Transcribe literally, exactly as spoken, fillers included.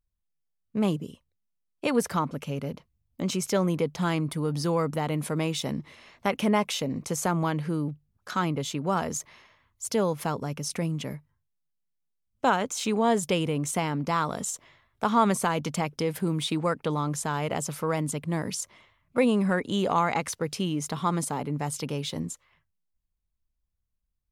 Maybe. It was complicated, and she still needed time to absorb that information, that connection to someone who, kind as she was, still felt like a stranger. But she was dating Sam Dallas, the homicide detective whom she worked alongside as a forensic nurse, bringing her E R expertise to homicide investigations.